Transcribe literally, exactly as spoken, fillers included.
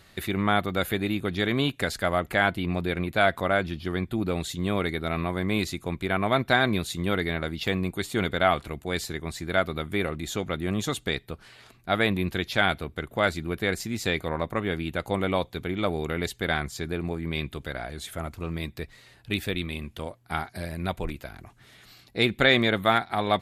firmato da Federico Geremicca, scavalcati in modernità, coraggio e gioventù da un signore che tra nove mesi compirà novanta anni, un signore che nella vicenda in questione peraltro può essere considerato davvero al di sopra di ogni sospetto, avendo intrecciato per quasi due terzi di secolo la propria vita con le lotte per il lavoro e le speranze del movimento operaio. Si fa naturalmente riferimento a eh, Napolitano. E il Premier va alla